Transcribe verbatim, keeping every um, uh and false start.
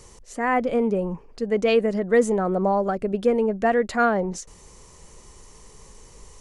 Sad ending to the day that had risen on them all like a beginning of better times.